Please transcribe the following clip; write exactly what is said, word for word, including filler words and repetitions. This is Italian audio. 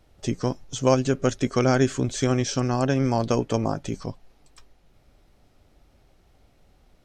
Svolge particolari funzioni sonore in modo automatico.